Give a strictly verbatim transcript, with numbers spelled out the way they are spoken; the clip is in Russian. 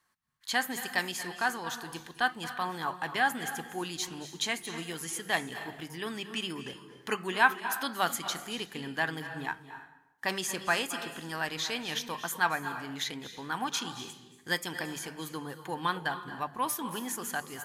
В частности, комиссия указывала, что депутат не исполнял обязанности по личному участию в ее заседаниях в определенные периоды, прогуляв сто двадцать четыре календарных дня. Комиссия по этике приняла решение, что основания для лишения полномочий есть. Затем комиссия Госдумы по мандатным вопросам вынесла соответствующее